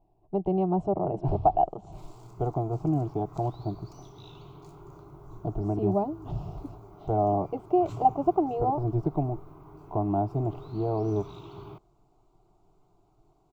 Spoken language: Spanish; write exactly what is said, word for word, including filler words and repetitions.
me tenía más horrores preparados. Pero cuando estás en la universidad, ¿cómo te sentiste? El primer día. Igual. Pero... Es que la cosa conmigo... ¿Pero te sentiste como con más energía o digo...